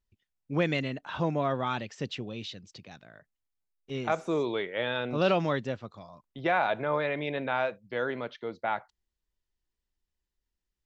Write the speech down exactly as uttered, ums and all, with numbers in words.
women in homoerotic situations together is absolutely and a little more difficult. Yeah, no, and I mean, and that very much goes back